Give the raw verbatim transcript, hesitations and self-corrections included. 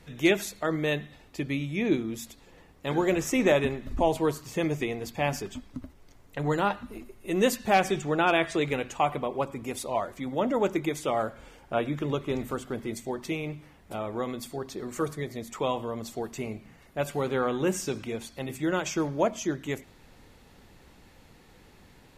Gifts are meant to be used, and we're going to see that in Paul's words to Timothy in this passage. And we're not, in this passage, we're not actually going to talk about what the gifts are. If you wonder what the gifts are, uh, you can look in First Corinthians fourteen, uh, Romans fourteen, or First Corinthians twelve, Romans fourteen. That's where there are lists of gifts. And if you're not sure what's your gift,